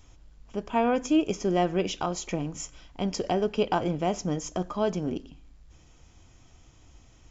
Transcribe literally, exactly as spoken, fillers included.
the priority is to leverage our strengths and to allocate our investments accordingly